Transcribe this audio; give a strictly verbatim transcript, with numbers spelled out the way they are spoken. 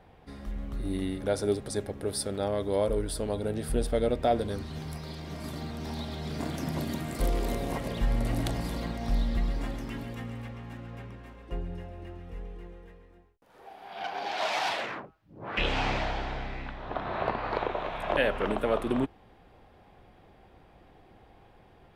E graças a Deus eu passei para profissional agora. Hoje eu sou uma grande influência para a garotada, né? É, pra mim tava tudo muito